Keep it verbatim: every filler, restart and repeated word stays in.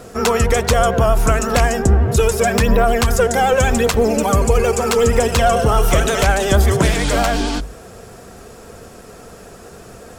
Ngoika chapa front line, so sending down masakala and the puma. Bola ngoika chapa front line, if you wake up.